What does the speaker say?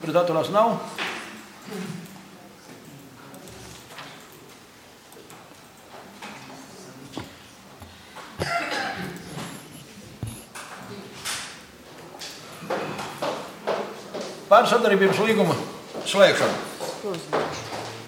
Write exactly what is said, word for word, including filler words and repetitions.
Predato la snau? Par sadarbības līguma slēgšanu.